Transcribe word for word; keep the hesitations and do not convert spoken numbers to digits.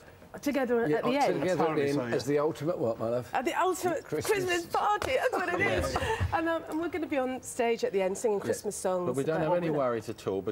Together yeah, at the end. Together in so, yeah. as the ultimate what, my love? At the ultimate Christmas, Christmas party, that's what it is. Yes. And, um, and we're going to be on stage at the end singing Christmas yeah. songs. But we don't have any worries at all.